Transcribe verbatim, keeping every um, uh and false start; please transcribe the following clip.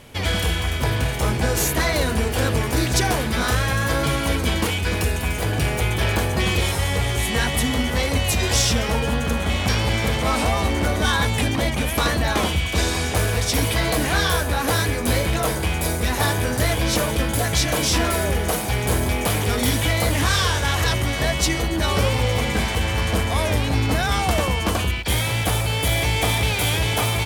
Understand will never reach your mind. It's not too late to show. A hole in the light can make you find out that you can't hide behind your makeup. You have to let your complexion show. No, you can't hide, I have to let you know. Oh no.